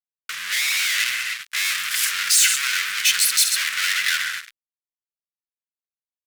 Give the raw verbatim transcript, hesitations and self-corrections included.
first through, which is this top right here.